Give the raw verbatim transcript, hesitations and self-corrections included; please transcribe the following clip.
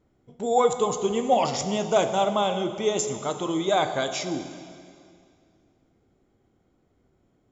Пой в том, что не можешь мне дать нормальную песню, которую я хочу.